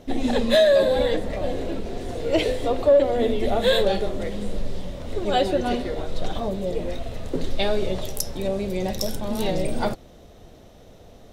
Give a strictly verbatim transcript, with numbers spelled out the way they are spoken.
It's so cold already. I feel like I'm ready. Come on, I should take your one shot. Oh, yeah. yeah. And you gonna leave me a necklace on? Yeah.